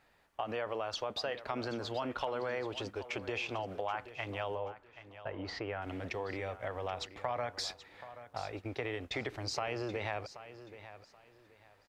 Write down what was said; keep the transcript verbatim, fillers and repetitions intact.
on the Everlast website. It comes in this one colorway, which is the traditional black and yellow that you see on a majority of Everlast products. Uh, you can get it in two different sizes. They have